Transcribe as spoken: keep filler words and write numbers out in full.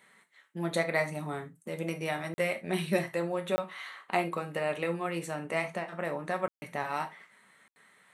Muchas gracias, Juan. Definitivamente me ayudaste mucho a encontrarle un horizonte a esta pregunta porque estaba